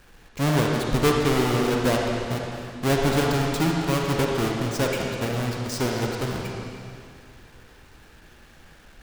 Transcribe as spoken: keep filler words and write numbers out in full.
Julia is predictably adapted, representing two contradictory conceptions by means of the same image.